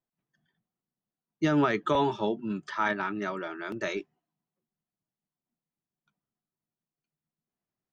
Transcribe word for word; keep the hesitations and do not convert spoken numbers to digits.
因為剛好唔太冷又涼涼地